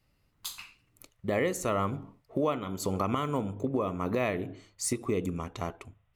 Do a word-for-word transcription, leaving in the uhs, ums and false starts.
Dar es Salaam huwa na msongamano mkubwa wa magari siku ya Jumatatu.